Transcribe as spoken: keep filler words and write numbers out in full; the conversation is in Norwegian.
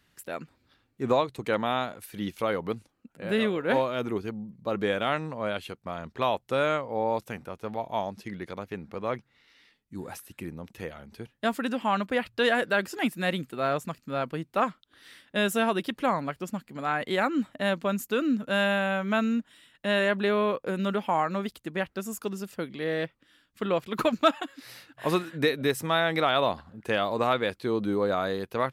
Sten. I dag tok jeg meg fri fra jobben. Det gjorde du? Og jeg dro til barbereren, og jeg kjøpte meg en plate, og tenkte at det var annet hyggelig kan jeg finne på i dag. Jo, jeg stikker innom Thea en tur. Ja, fordi du har noe på hjertet. Jeg, det er jo ikke så lenge siden jeg ringte deg og snakket med deg på hytta. Eh, så jeg hadde ikke planlagt å snakke med deg igjen eh, på en stund. Eh, men eh, jeg blir jo, når du har noe viktig på hjertet, så skal du selvfølgelig få lov til å komme. Altså, det, det som er greia da, Thea, og det her vet jo du og jeg etter hvert,